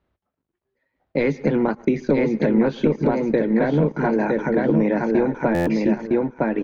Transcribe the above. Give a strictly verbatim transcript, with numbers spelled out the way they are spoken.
Es el macizo montañoso más cercano a la aglomeración parisina.